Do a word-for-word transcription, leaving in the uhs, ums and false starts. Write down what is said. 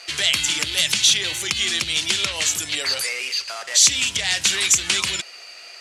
Back to your left, chill, forget it, man, you lost the mirror. She got drinks and make with